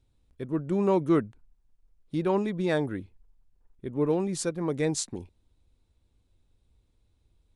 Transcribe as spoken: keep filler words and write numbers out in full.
It would do no good. He'd only be angry. It would only set him against me.